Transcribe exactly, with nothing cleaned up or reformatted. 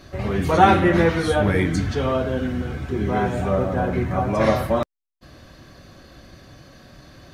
But I've been everywhere. I've been to Jordan, Dubai, Abu Dhabi, Qatar. A lot of fun.